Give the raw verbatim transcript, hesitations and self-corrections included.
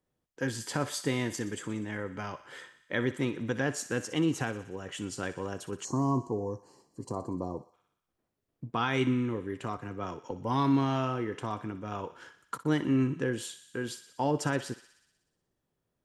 There's a tough stance in between there about everything, but that's that's any type of election cycle. That's with Trump, or if you're talking about Biden, or if you're talking about Obama, you're talking about Clinton. There's there's all types of